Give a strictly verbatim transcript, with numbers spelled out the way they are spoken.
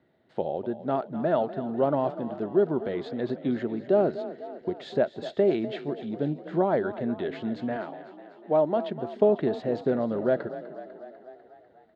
fall did not melt and run off into the river basin as it usually does, which set the stage for even drier conditions now. While much of the focus has been on the record